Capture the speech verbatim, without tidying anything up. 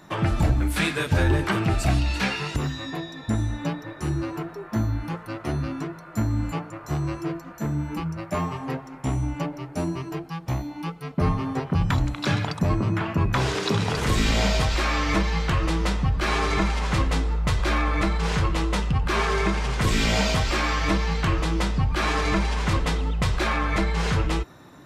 Feed the pelicans.